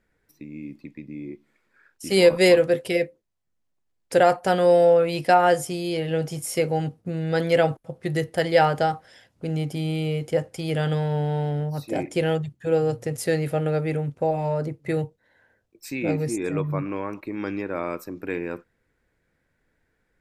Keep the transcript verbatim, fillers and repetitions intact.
questi tipi di, di Sì, è vero, format. perché trattano i casi e le notizie con- in maniera un po' più dettagliata, quindi ti, ti attirano, att- Sì, attirano di più la tua attenzione, ti fanno capire un po' di più la sì, sì, e lo questione. fanno anche in maniera sempre